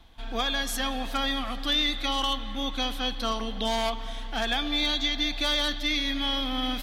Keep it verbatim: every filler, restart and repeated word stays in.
ولسوف يعطيك ربك فترضى ألم يجدك يتيما